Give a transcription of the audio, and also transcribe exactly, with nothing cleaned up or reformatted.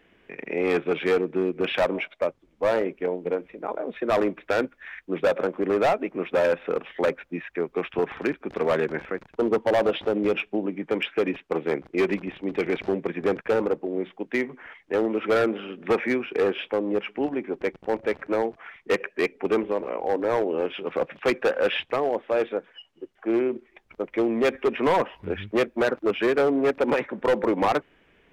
em exagero de, de acharmos que está tudo bem e que é um grande sinal. É um sinal importante, que nos dá tranquilidade e que nos dá esse reflexo disso que eu, que eu estou a referir, que o trabalho é bem feito. Estamos a falar da gestão de dinheiros públicos e temos que ter isso presente. Eu digo isso muitas vezes para um Presidente de Câmara, para um Executivo, é um dos grandes desafios, é a gestão de dinheiros públicos, até que ponto é que não, é que, é que podemos ou não, a, feita a gestão, ou seja, de que, portanto, que é um dinheiro de todos nós. Este dinheiro que o Marco Lageira é um dinheiro também que o próprio Marco,